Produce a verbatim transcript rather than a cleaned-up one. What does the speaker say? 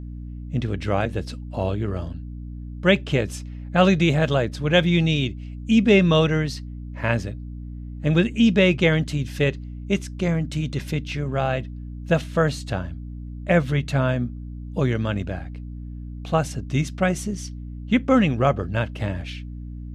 into a drive that's all your own. Brake kits, L E D headlights, whatever you need, eBay Motors has it. And with eBay Guaranteed Fit, it's guaranteed to fit your ride the first time, every time, or your money back. Plus, at these prices, you're burning rubber, not cash.